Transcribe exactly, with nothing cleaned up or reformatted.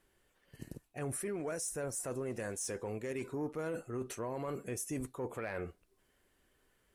È un film western statunitense con Gary Cooper, Ruth Roman e Steve Cochran.